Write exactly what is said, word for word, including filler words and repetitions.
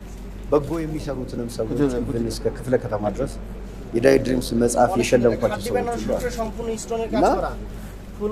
በጎ የሚሰሩትንም ሰዎች ብንስ ከክፍለ ከተማ ድረስ የዳይ ድሪምስ መጽሐፍ የሸለምኳቸው ሰዎች እና